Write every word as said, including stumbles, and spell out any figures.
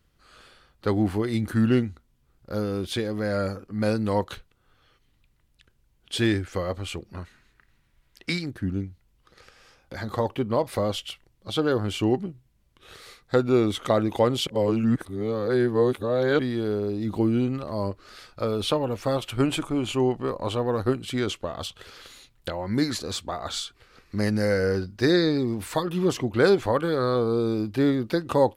der kunne få en kylling øh, til at være mad nok til fyrre personer. En kylling. Han kogte den op først, og så lavede han suppe. Han havde skrællet grøntsager og lyk i, øh, i gryden, og øh, så var der først hønsekødsuppe, og så var der høns i asparges. Der var mest asparges. Men øh, det, folk de var sgu glade for det, og det, den kogte